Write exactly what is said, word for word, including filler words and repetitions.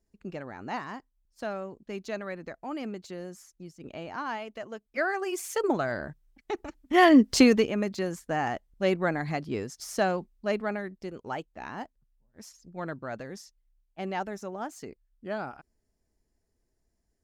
You can get around that. So they generated their own images using A I that look eerily similar to the images that Blade Runner had used. So Blade Runner didn't like that, Warner Brothers, and now there's a lawsuit. Yeah.